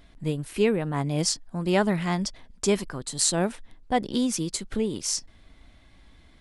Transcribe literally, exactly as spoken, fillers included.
The inferior man is, on the other hand, difficult to serve, but easy to please.